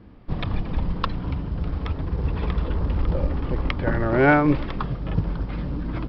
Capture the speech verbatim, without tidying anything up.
So, quick turn around.